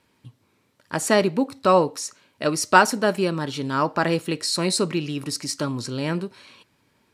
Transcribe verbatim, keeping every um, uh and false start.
A série Book Talks é o espaço da Via Marginal para reflexões sobre livros que estamos lendo